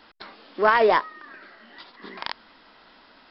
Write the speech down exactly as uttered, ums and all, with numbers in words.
Raya.